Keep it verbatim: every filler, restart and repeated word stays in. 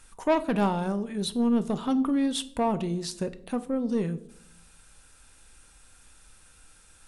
Crocodile is one of the hungriest bodies that ever lived.